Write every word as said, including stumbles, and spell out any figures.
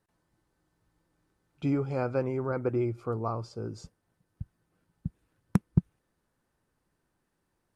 Do you have any remedy for louses?